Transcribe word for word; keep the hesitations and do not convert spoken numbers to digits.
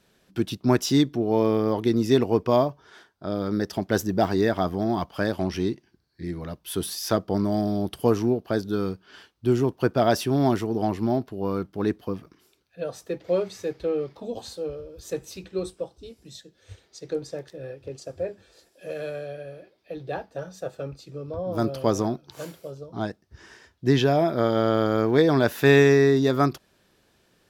Petite moitié pour, heu, organiser le repas, heu, mettre en place des barrières avant, après, ranger et voilà. Ce ça pendant trois jours, presque de deux jours de préparation, un jour de rangement pour, heu, pour l'épreuve. Alors cette épreuve, cette, heu, course, heu, cette cyclo-sportive, puisque c'est comme ça que qu'elle s'appelle, heu, elle date, hein, ça fait un petit moment, heu, vingt-trois ans. vingt-trois ans. Ouais. Déjà, heu, ouais, on l'a fait il y a vingt